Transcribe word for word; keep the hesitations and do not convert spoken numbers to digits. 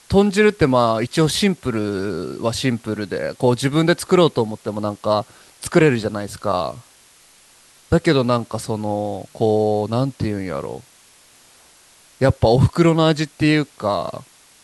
豚汁ってまあ一応シンプルはシンプルで、こう自分で作ろうと思ってもなんか作れるじゃないですか。だけどなんかその、こう、なんていうんやろ。やっぱお袋の味っていうか、